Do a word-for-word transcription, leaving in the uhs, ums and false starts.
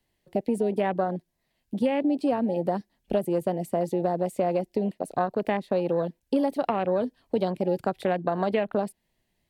epizódjában Guilherme de Almeida, brazil zeneszerzővel beszélgettünk az alkotásairól, illetve arról, hogyan került kapcsolatba a Magyar Klassz